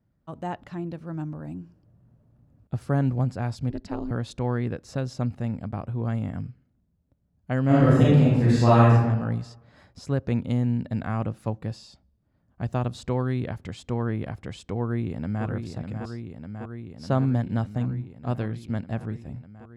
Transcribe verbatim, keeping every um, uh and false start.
about that kind of remembering. A friend once asked me to tell her a story that says something about who I am. I remember thinking through slides of memories, slipping in and out of focus. I thought of story after story after story in a matter of seconds. Some meant nothing, others meant everything.